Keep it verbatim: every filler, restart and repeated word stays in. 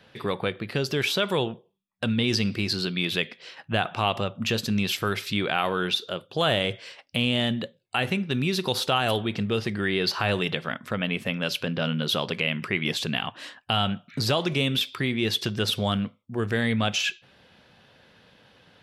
real quick, because there's several amazing pieces of music that pop up just in these first few hours of play. And I think the musical style, we can both agree, is highly different from anything that's been done in a Zelda game previous to now. Um, Zelda games previous to this one were very much